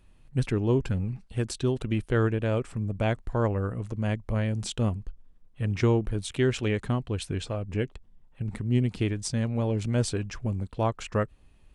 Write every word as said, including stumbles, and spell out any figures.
Mister Lowton had still to be ferreted out from the back parlor of the Magpie and Stump, and Job had scarcely accomplished this object and communicated Sam Weller's message when the clock struck